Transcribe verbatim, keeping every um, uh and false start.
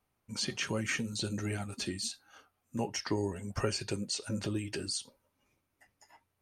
Situations and realities, not drawing presidents and leaders.